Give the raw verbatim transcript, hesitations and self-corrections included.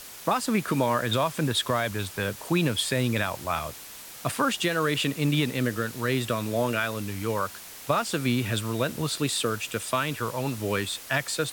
Vasavi Kumar is often described as the queen of saying it out loud. A first-generation Indian immigrant raised on Long Island, New York, Vasavi has relentlessly searched to find her own voice, access